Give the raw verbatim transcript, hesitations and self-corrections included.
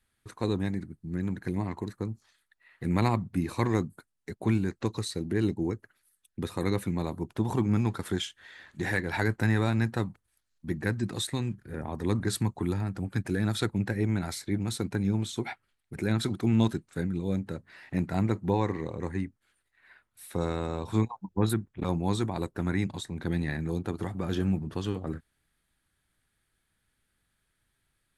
القدم يعني، بما اننا بنتكلم على كرة القدم، الملعب بيخرج كل الطاقة السلبية اللي جواك، بتخرجها في الملعب وبتخرج منه كفريش. دي حاجة. الحاجة التانية بقى ان انت بتجدد اصلا آه، عضلات جسمك كلها. انت ممكن تلاقي نفسك وانت قايم من على السرير مثلا تاني يوم الصبح، بتلاقي نفسك بتقوم ناطط، فاهم اللي هو انت انت عندك باور رهيب. فخصوصا لو مواظب لو مواظب على التمارين اصلا كمان، يعني لو انت بتروح بقى جيم ومنتظم على